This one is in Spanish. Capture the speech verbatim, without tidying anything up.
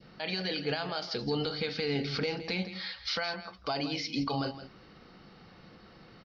Secretario del Grama, segundo jefe del Frente, Frank París y comandante